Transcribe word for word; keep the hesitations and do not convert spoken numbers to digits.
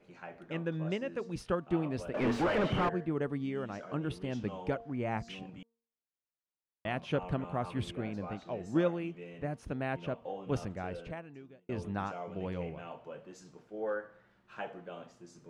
And the minute that we start doing this thing, and we're going to probably do it every year, and I understand the gut reaction. Matchup come across your screen and think, oh, really? That's the matchup? Listen, guys, Chattanooga is not Loyola. But this is before Hyperdunks. This is before